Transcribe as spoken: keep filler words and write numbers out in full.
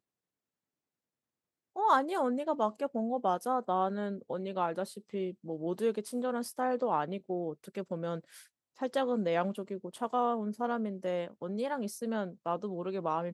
어 아니야. 언니가 맡겨 본 거 맞아. 나는 언니가 알다시피 뭐 모두에게 친절한 스타일도 아니고 어떻게 보면 살짝은 내향적이고 차가운 사람인데 언니랑 있으면 나도 모르게 마음이